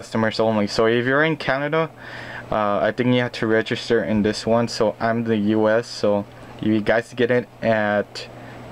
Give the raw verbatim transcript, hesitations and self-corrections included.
Customers only. So if you're in Canada, uh, I think you have to register in this one. So I'm the U S, so you guys get it at